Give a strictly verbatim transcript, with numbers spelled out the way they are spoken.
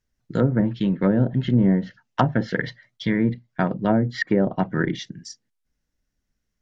Low-ranking Royal Engineers officers carried out large-scale operations.